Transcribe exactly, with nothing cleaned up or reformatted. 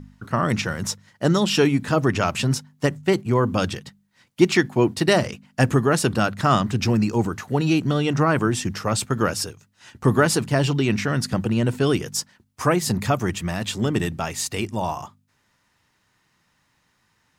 for car insurance, and they'll show you coverage options that fit your budget. Get your quote today at Progressive dot com to join the over twenty-eight million drivers who trust Progressive. Progressive Casualty Insurance Company and Affiliates. Price and coverage match limited by state law.